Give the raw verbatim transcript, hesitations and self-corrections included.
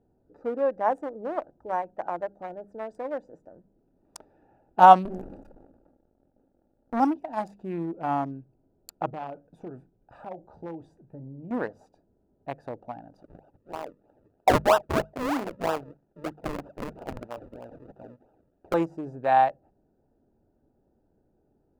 Pluto doesn't look like the other planets in our solar system. Um, let me ask you um, about sort of how close the nearest exoplanets are. Like, places that